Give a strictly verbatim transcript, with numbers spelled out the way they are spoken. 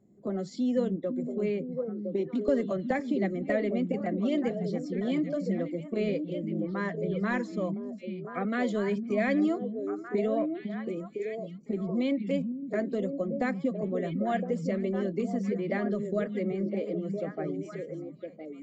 conocido lo que fue el pico de contagio y lamentablemente también de fallecimientos en lo que fue en, mar, en marzo a mayo de este año, pero eh, felizmente tanto los contagios como las muertes se han venido desacelerando fuertemente en nuestro país.